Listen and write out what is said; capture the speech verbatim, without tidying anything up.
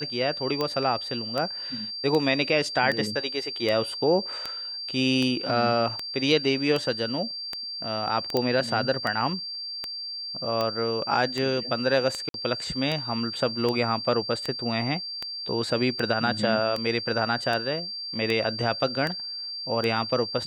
किया है, थोड़ी बहुत सलाह आपसे लूंगा। हम्म, देखो मैंने क्या स्टार्ट इस जी। तरीके से किया है उसको कि अ, हम्म, प्रिय देवी और सज्जनों, अ, आपको मेरा हम्म, सादर प्रणाम। और आज ठीक है। पंद्रह अगस्त के उपलक्ष्य में हम सब लोग यहाँ पर उपस्थित हुए हैं। तो सभी हम्म, प्रधानाचार्य, मेरे प्रधानाचार्य, मेरे अध्यापक गण और यहाँ पर उपस्थित